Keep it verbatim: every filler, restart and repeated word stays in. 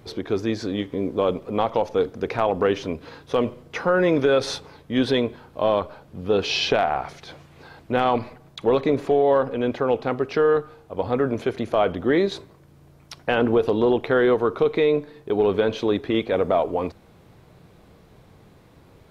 because these you can uh, knock off the, the calibration. So I'm turning this using uh, the shaft. Now we're looking for an internal temperature of one hundred fifty-five degrees, and with a little carryover cooking it will eventually peak at about one